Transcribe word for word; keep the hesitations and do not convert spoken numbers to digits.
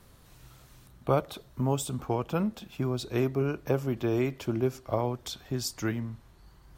But most important, he was able every day to live out his dream.